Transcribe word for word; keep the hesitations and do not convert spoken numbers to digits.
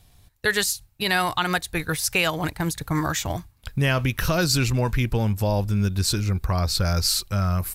They're just, you know, on a much bigger scale when it comes to commercial. Now, because there's more people involved in the decision process uh,